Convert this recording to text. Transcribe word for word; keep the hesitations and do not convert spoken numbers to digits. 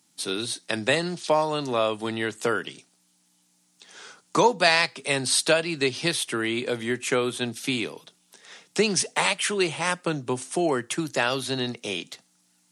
and then fall in love when you're thirty. Go back and study the history of your chosen field. Things actually happened before two thousand eight.